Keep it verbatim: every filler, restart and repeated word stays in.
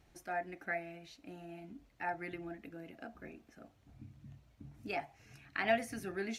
starting to crash, and I really wanted to go ahead and upgrade. So yeah, I know this is a really